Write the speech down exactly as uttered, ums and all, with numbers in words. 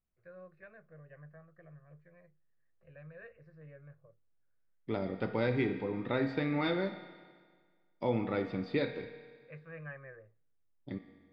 Estas dos opciones, pero ya me está dando que la mejor opción es el A M D, ese sería el mejor. Claro, te puedes ir por un Ryzen nueve o un Ryzen siete. Eso es en A M D.